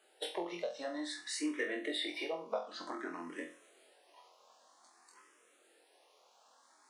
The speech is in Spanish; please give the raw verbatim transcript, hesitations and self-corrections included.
Las publicaciones simplemente se hicieron bajo su propio nombre.